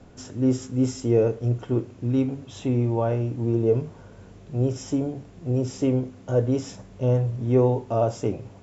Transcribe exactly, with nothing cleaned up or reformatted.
list this year include Lim Siew Wai William Nissim Nassim Adis and Yeo Ah Seng